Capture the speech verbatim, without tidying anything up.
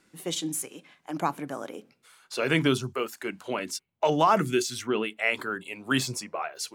efficiency and profitability. So I think those are both good points. A lot of this is really anchored in recency bias.